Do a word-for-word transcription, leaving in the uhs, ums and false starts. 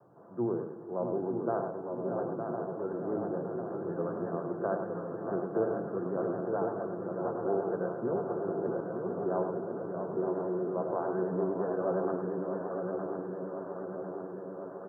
Due, la volontà, la volontà di la realtà che territorializzata la cooperazione, la parte della